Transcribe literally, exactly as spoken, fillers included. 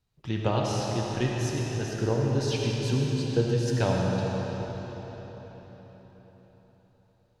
Pli bass ch'il prezi las grondas stizzuns da discount.